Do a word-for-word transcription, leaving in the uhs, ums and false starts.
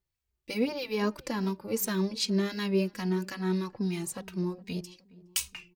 Bibiri byakutaano ku bisaamu kinaana byenkanankana amakumi asatu mu bbiri.